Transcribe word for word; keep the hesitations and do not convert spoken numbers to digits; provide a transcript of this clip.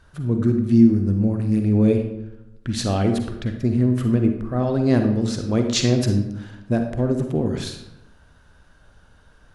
from a good view in the morning anyway, besides protecting him from any prowling animals that might chance in that part of the forest.